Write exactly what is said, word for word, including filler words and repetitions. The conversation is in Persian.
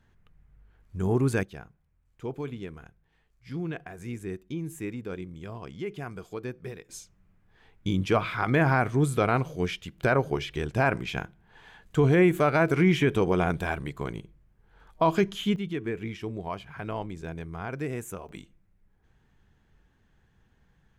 نوروزکم، توپلی من، جون عزیزت، این سری داری میای، یکم به خودت برس. اینجا همه هر روز دارن خوشتیپتر و خوشگلتر میشن، تو هی فقط ریش تو بلندتر میکنی. آخه کی دیگه به ریش و موهاش حنا میزنه؟ مرد حسابی.